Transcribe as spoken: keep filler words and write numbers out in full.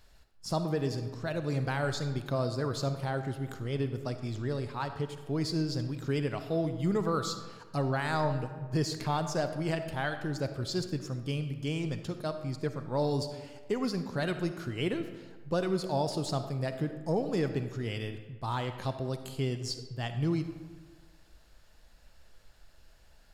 Some of it is incredibly embarrassing because there were some characters we created with like these really high-pitched voices, and we created a whole universe around this concept. We had characters that persisted from game to game and took up these different roles. It was incredibly creative, but it was also something that could only have been created by a couple of kids that knew each